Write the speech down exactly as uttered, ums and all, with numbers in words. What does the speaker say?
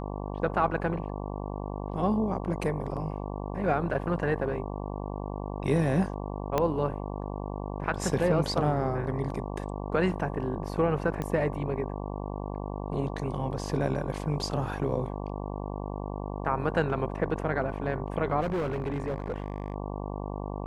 مش ده بتاع عبلة كامل؟ اه هو عبلة كامل اه. ايوه يا عم، ده ألفين وتلاتة باين. ياه. اه والله. حتى بس تلاقي الفيلم اصلا بصراحة جميل جدا. الكواليتي بتاعت الصورة نفسها تحسها قديمة كده. ممكن اه، بس لا لا لا، الفيلم بصراحة حلو أوي. انت عامة لما بتحب تتفرج على افلام، بتتفرج عربي ولا انجليزي اكتر؟